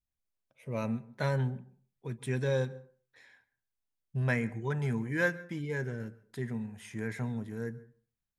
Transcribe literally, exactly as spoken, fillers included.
是吧？但我觉得美国纽约毕业的这种学生，我觉得